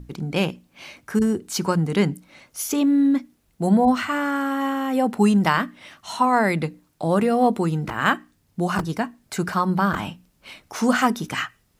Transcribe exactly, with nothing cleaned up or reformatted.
직원들인데 그 직원들은 seem 뭐뭐 하여 보인다, hard 어려워 보인다, 뭐 하기가? to come by 구하기가